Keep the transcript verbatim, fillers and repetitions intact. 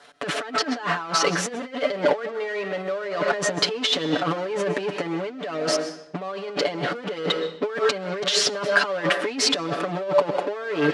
The front of the house exhibited an ordinary manorial presentation of Elizabethan windows, mullioned and hooded, worked in rich snuff-colored freestone from local quarry.